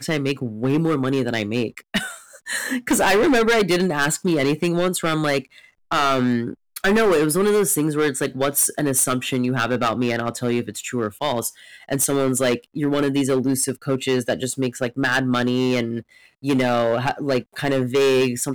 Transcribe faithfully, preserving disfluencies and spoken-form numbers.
I make way more money than I make. Because I remember I did an Ask Me Anything once where I'm like, um, I know it was one of those things where it's like, what's an assumption you have about me? And I'll tell you if it's true or false. And someone's like, you're one of these elusive coaches that just makes like mad money and, you know, ha- like kind of vague, some